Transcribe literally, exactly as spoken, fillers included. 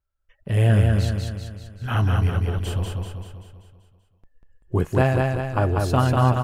and With that, I will sign off